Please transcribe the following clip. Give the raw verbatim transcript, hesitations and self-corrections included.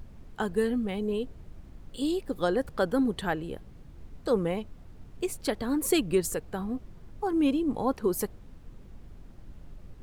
अगर मैंने एक गलत कदम उठा लिया तो मैं इस चट्टान से गिर सकता हूँ और मेरी मौत हो सकती है।